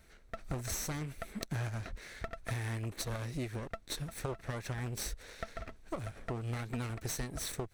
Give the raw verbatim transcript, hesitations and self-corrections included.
of the sun, uh, and uh, you've got uh, full protons, uh, well ninety-nine percent is full